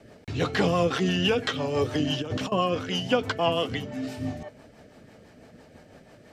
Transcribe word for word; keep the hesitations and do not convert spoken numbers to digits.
Yakari, yakari, yakari, yakari.